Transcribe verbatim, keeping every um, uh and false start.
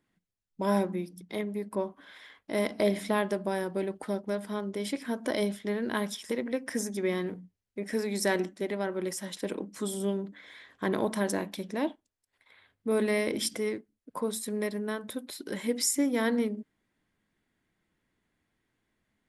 Baya büyük. En büyük o. E, elfler de baya böyle kulakları falan değişik. Hatta elflerin erkekleri bile kız gibi yani. Kız güzellikleri var. Böyle saçları upuzun. Hani o tarz erkekler. Böyle işte kostümlerinden tut. Hepsi yani